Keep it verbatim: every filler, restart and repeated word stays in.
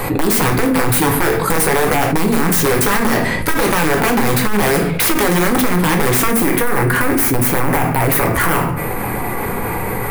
影响东港巨户和所谓的民营企业家们都被大陆官媒称为是给原政法的书记周永康请求的白手套。